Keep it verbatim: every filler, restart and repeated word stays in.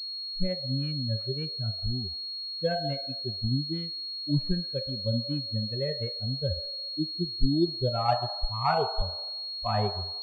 है दिए नजरे चा दूर चर ने एक डूंगे उष्ण कटिबंधी जंगले दे अंदर एक दूर दराज थार पर पाए गए।